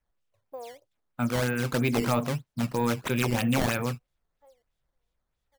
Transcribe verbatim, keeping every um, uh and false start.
अगर कभी देखा हो तो, हमको एक्चुअली ध्यान नहीं आ रहा है वो।